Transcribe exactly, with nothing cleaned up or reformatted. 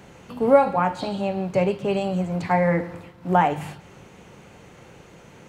I grew up watching him dedicating his entire life